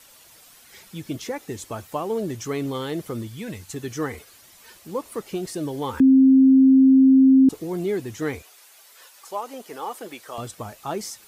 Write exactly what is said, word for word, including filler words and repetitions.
You can check this by following the drain line from the unit to the drain. Look for kinks in the line or near the drain. Clogging can often be caused by ice,